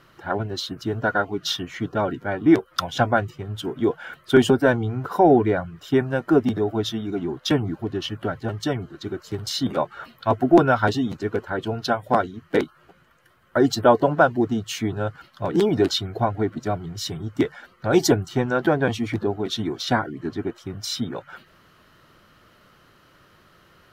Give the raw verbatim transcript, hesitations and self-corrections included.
台湾的时间大概会持续到礼拜六哦上半天左右，所以说在明后两天呢，各地都会是一个有阵雨或者是短暂阵雨的这个天气哦。啊，不过呢，还是以这个台中彰化以北，而一直到东半部地区呢，哦，阴雨的情况会比较明显一点，然后一整天呢，断断续续都会是有下雨的这个天气哦。